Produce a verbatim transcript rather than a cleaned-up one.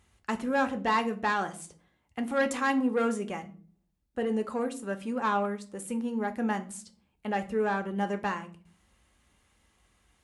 I threw out a bag of ballast, and for a time we rose again. But in the course of a few hours the sinking recommenced, and I threw out another bag.